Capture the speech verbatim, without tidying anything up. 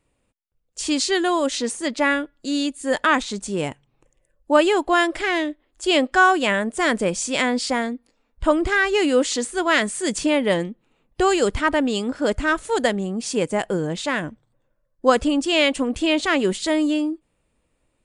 启示录十四章一至二十节，我又观看，见羔羊站在锡安山，同他又有十四万四千人，都有他的名和他父的名写在额上。我听见从天上有声音，